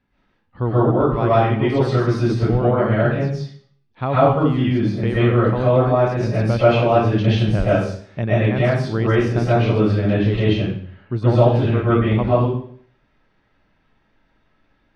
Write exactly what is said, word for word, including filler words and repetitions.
Her work providing legal services to poor Americans, how her views in favor of colorblindness and specialized admissions tests, and against race essentialism in education, resulted in her being public.